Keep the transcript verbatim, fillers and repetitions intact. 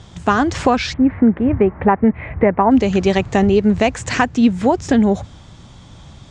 Warnt vor schiefen Gehwegplatten. Der Baum, der hier direkt daneben wächst, hat die Wurzeln hoch.